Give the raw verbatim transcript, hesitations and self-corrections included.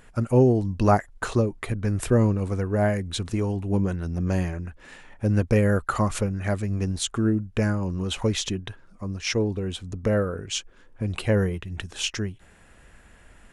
An old black cloak had been thrown over the rags of the old woman and the man, and the bare coffin, having been screwed down, was hoisted on the shoulders of the bearers and carried into the street.